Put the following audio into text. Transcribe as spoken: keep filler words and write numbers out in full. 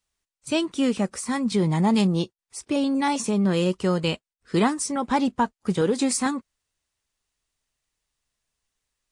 せんきゅうひゃくさんじゅうななねんにスペイン内戦の影響でフランスのパリパック・ジョルジュさん